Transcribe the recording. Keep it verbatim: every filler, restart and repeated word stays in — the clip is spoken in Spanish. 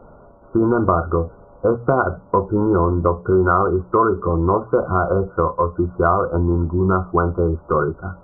Sin embargo, esta opinión doctrinal histórica no se ha hecho oficial en ninguna fuente histórica.